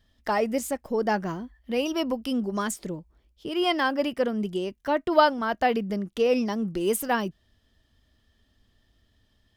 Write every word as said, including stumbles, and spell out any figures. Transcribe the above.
ಕಾಯ್ದಿರ್ಸಕ್ ಹೋದಾಗ railway booking ಗುಮಾಸ್ತರು ಹಿರಿಯ ನಾಗರಿಕರೊಂದಿಗೆ ಕಟುವಾಗ್ ಮಾತಾಡಿದ್ದನ್ ಕೇಳ್ ನಂಗ್ ಬೇಸರ ಆಯ್ತು.